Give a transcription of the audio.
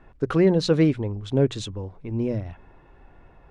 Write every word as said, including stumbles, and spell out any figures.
The clearness of evening was noticeable in the air.